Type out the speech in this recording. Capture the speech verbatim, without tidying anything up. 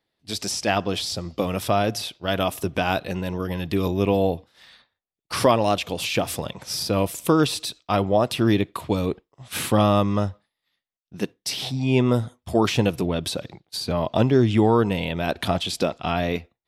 just establish some bona fides right off the bat, and then we're going to do a little chronological shuffling. So first, I want to read a quote from the team portion of the website. So under your name at conscious dot I